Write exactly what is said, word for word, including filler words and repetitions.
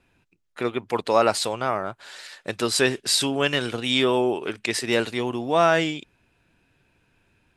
creo que por toda la zona, ¿verdad? Entonces suben el río, el que sería el río Uruguay,